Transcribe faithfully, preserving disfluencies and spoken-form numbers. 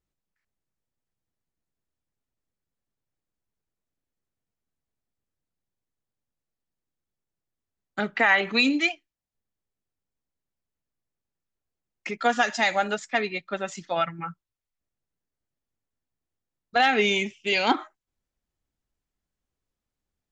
Ok, quindi che cosa, cioè, quando scavi che cosa si forma? Bravissimo.